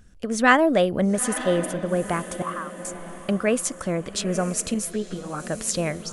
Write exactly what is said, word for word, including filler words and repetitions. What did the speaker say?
It was rather late when Missus Hayes led the way back to the house, and Grace declared that she was almost too sleepy to walk upstairs.